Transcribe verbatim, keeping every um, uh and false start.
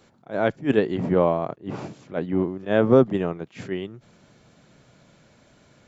I I feel that if you are if like you never been on a train